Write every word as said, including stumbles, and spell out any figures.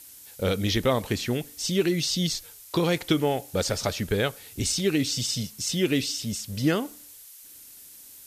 Euh, mais j'ai pas l'impression. S'ils réussissent correctement, bah ça sera super. Et s'ils réussissent, s'ils réussissent bien,